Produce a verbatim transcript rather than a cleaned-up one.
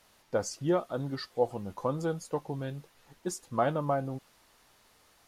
Das hier angesprochene Konsensdokument ist meiner Meinung